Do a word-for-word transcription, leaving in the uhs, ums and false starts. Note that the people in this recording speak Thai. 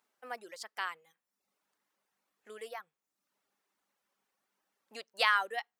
มาอยู่ราชการนะรู้หรือยังหยุดยาวด้วย